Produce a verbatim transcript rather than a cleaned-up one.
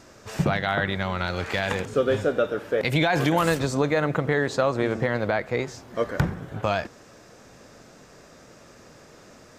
Like, I already know when I look at it. So they said that they're fake. If you guys do want to just look at them, compare yourselves, we have a pair in the back case. Okay. But